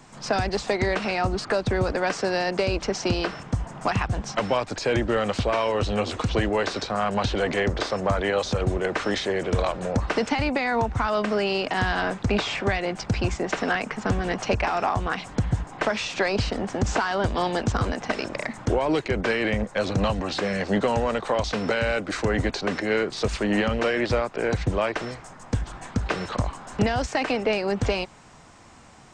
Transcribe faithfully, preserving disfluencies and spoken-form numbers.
So I just figured, hey, I'll just go through with the rest of the day to see what happens. I bought the teddy bear and the flowers, and it was a complete waste of time. I should have gave it to somebody else that would have appreciated it a lot more. The teddy bear will probably uh, be shredded to pieces tonight because I'm going to take out all my frustrations and silent moments on the teddy bear. Well, I look at dating as a numbers game. You're going to run across some bad before you get to the good. So for you young ladies out there, if you like me, give me a call. No second date with Dame.